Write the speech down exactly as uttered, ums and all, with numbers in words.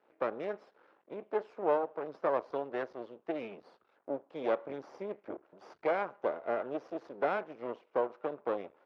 equipamentos e pessoal para a instalação dessas U T Is, o que, a princípio, descarta a necessidade de um hospital de campanha.